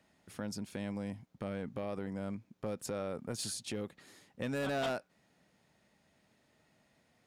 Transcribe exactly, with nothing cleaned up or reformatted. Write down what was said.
friends and family by bothering them, but uh, that's just a joke. And then uh,